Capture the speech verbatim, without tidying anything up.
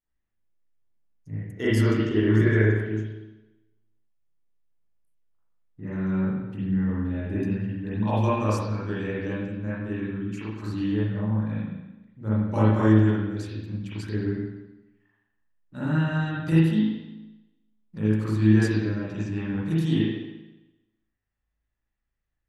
Egzotik gelebilir, evet. Ya bilmiyorum ya, dediğim gibi benim ablam da aslında böyle evlendiğinden beri böyle çok kuzu yiyemiyor ama yani ben bay bayılıyorum, gerçekten çok seviyorum. Aa, peki, evet, kuzuyu gerçekten herkes yiyemiyor. Peki